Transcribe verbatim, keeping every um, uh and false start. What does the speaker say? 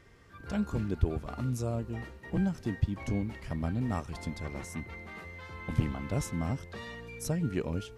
Dann kommt eine doofe Ansage und nach dem Piepton kann man eine Nachricht hinterlassen. Und wie man das macht, zeigen wir euch